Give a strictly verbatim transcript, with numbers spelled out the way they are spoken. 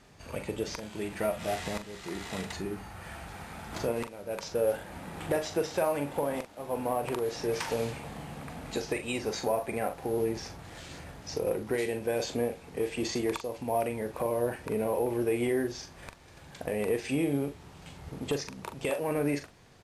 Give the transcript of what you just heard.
we could just simply drop back down to three point two. So, you know, that's the that's the selling point of a modular system, just the ease of swapping out pulleys. So a great investment if you see yourself modding your car, you know, over the years. I mean, if you just get one of these